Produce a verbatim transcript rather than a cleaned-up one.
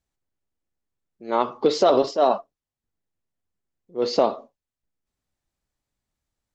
ना, गुस्सा गुस्सा। गुस्सा।